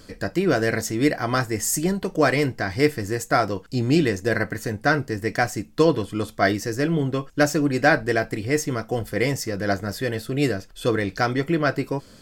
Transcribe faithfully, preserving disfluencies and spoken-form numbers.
expectativa de recibir a más de ciento cuarenta jefes de Estado y miles de representantes de casi todos los países del mundo, la seguridad de la trigésima Conferencia de las Naciones Unidas sobre el Cambio Climático